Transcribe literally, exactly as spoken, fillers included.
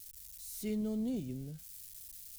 Synonym